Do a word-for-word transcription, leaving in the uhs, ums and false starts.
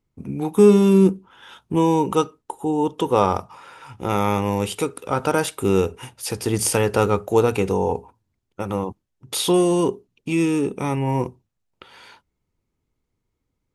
僕の学校とか、あの、比較、新しく設立された学校だけど、あの、そういう、あの、